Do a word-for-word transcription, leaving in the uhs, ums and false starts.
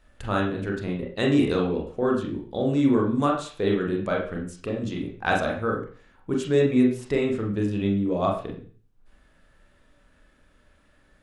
time entertained any ill will towards you, only you were much favored by Prince Genji, as I heard, which made me abstain from visiting you often.